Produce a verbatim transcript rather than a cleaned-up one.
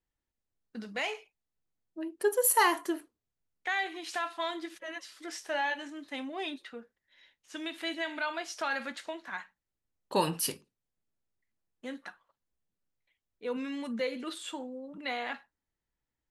Tudo bem? Oi, tudo certo. Cara, a gente tava falando de férias frustradas, não tem muito. Isso me fez lembrar uma história, eu vou te contar. Conte. Então, eu me mudei do sul, né?